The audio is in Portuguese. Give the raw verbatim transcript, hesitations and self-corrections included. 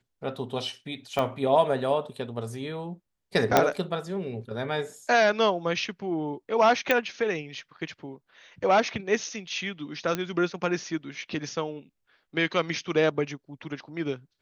Para tu, tu achas que tu achava pior, melhor do que a do Brasil? Quer dizer, melhor do Cara, que a do Brasil nunca, né? Mas. é, não, mas tipo, eu acho que era diferente, porque, tipo, eu acho que nesse sentido, os Estados Unidos e o Brasil são parecidos, que eles são meio que uma mistureba de cultura de comida.